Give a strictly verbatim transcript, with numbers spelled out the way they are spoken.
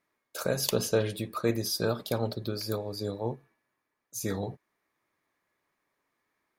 treize passage du Pré des Soeurs, quarante-deux, zéro zéro zéro